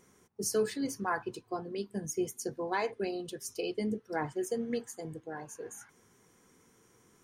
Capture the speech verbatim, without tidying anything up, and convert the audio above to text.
The socialist market economy consists of a wide range of state enterprises and mixed enterprises.